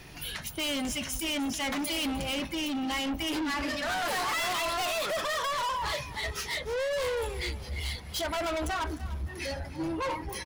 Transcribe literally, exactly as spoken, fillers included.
fifteen, sixteen, seventeen, eighteen, nineteen. Siapa yang meminta?